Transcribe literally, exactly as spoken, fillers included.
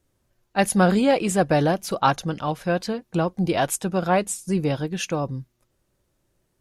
Als Maria Isabella zu atmen aufhörte, glaubten die Ärzte bereits, sie wäre gestorben.